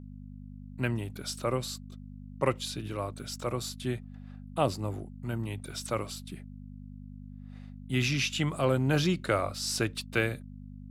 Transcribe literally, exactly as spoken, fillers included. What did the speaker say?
Nemějte starost, proč si děláte starosti a znovu nemějte starosti. Ježíš tím ale neříká, seďte